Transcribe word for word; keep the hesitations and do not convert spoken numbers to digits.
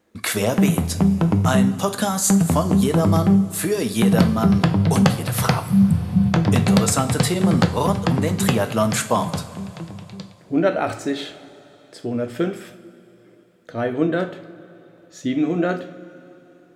Querbeet, ein Podcast von jedermann, für jedermann und jede Frau. Interessante Themen rund um den Triathlonsport. hundertachtzig, zweihundertfünf, dreihundert, siebenhundert,